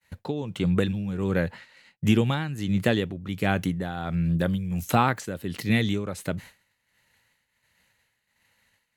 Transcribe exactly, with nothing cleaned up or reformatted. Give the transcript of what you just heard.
racconti, è un bel numero ora di romanzi in Italia pubblicati da, da Minimum Fax, da Feltrinelli, ora sta